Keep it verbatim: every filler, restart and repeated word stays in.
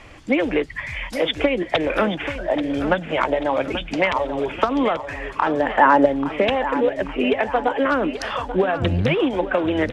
يولد اشكال العنف المبني على نوع الاجتماع والمسلط على على النساء في الفضاء العام. ومن بين مكونات